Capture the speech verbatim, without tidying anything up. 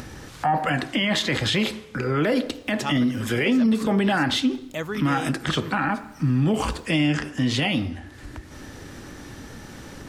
Op het eerste gezicht leek het een vreemde combinatie, maar het resultaat mocht er zijn.